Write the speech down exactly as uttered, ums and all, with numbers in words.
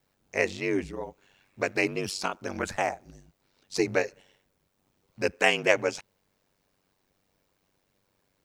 as usual, but they knew something was happening. See, but the thing that was